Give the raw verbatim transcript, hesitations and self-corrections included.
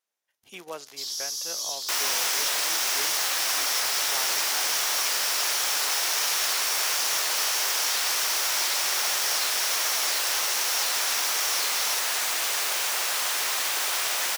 He was the inventor of the rotary wake used in plywood manufacture.